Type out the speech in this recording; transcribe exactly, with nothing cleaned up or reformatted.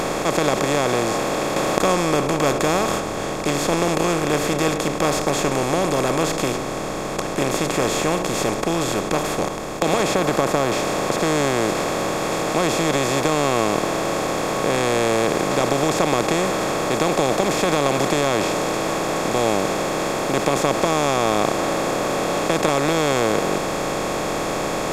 à faire la prière à l'aise. Comme Boubacar, ils sont nombreux les fidèles qui passent en ce moment dans la mosquée. Une situation qui s'impose parfois. Bon, moi, je suis de passage parce que moi, je suis résident euh, d'Abobo Samake et donc comme je suis dans l'embouteillage, bon, ne pensant pas être à l'heure